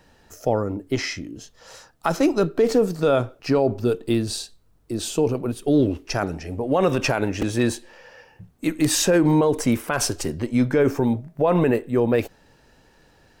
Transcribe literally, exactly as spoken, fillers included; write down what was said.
foreign issues. I think the bit of the job that is is sort of, well, it's all challenging, but one of the challenges is it is so multifaceted that you go from one minute you're making